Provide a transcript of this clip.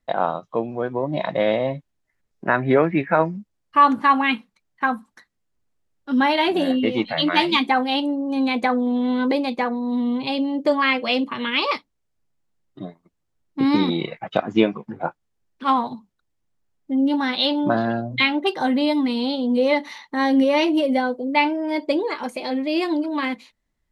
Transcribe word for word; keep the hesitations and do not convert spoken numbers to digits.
ở cùng với bố mẹ để làm hiếu gì không? Không, không anh, không. Mấy đấy thì À, thế thì thoải em thấy nhà mái. chồng em, nhà chồng bên nhà chồng em tương lai của em thoải mái á. Ừ. Ừ. Thế thì ở trọ riêng cũng được. Ồ, nhưng mà em Mà đang thích ở riêng nè, nghĩa à, nghĩa hiện giờ cũng đang tính là sẽ ở riêng, nhưng mà